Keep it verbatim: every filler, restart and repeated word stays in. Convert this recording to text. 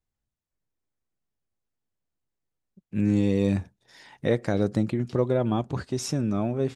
É, é, cara, eu tenho que me programar porque senão vai,